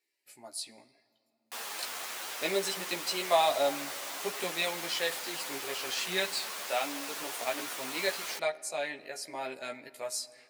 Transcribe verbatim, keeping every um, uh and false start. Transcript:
Informationen. Wenn man sich mit dem Thema ähm, Kryptowährung beschäftigt und recherchiert, dann wird man vor allem von Negativschlagzeilen erstmal ähm, etwas